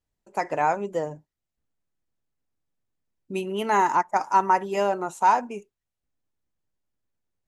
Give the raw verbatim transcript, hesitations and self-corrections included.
Tá grávida? Menina, a, Ca- a Mariana, sabe?